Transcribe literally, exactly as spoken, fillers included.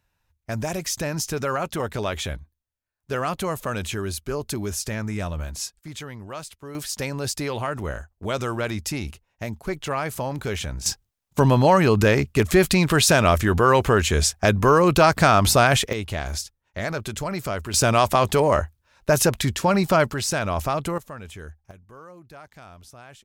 And that extends to their outdoor collection. Their outdoor furniture is built to withstand the elements, featuring rust-proof stainless steel hardware, weather-ready teak, and quick-dry foam cushions. For Memorial Day, get fifteen percent off your Burrow purchase at burrow.com slash ACAST and up to twenty-five percent off outdoor. That's up to twenty-five percent off outdoor furniture at burrow.com slash